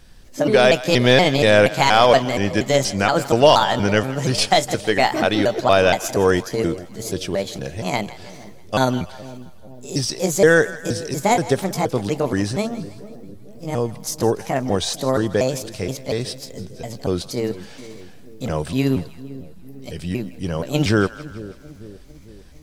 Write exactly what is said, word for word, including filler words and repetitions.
Some guy came in, he had a cow, and he did this, and that was the law. And then everybody tries to figure out how do you apply that story to the situation at hand. Um, is, is there is, is that a different type of legal reasoning? You know, story, kind of more story-based, case-based, as opposed to, you know, if you if you you know injure